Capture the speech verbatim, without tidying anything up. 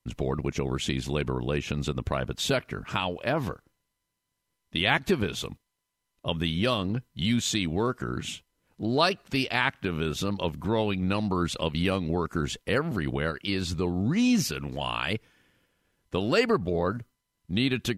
Board, which oversees labor relations in the private sector. However, the activism of the young U C workers, like the activism of growing numbers of young workers everywhere, is the reason why the Labor Board needed to